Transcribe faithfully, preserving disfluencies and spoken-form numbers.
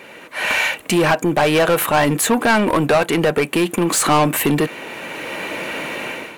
Die hatten barrierefreien Zugang und dort in der Begegnungsraum findet